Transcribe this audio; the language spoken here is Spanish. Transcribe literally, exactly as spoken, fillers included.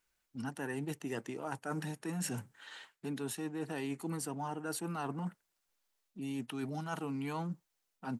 una tarea investigativa bastante extensa. Entonces desde ahí comenzamos a relacionarnos y tuvimos una reunión